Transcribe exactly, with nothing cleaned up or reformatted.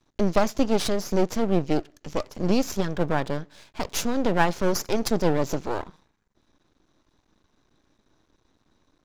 Investigations later revealed that Lee's younger brother had thrown the rifles into the reservoir.